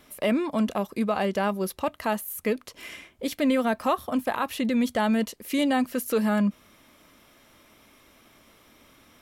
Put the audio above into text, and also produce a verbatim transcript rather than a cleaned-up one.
F M und auch überall da, wo es Podcasts gibt. Ich bin Leora Koch und verabschiede mich damit. Vielen Dank fürs Zuhören.